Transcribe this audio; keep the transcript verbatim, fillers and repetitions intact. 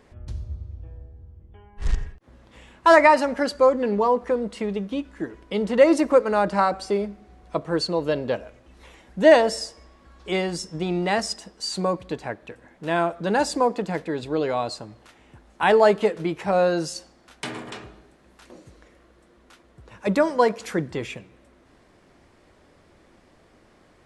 Hi there guys, I'm Chris Bowden and welcome to the Geek Group. In today's equipment autopsy, a personal vendetta. This is the Nest smoke detector. Now, the Nest smoke detector is really awesome. I like it because I don't like tradition.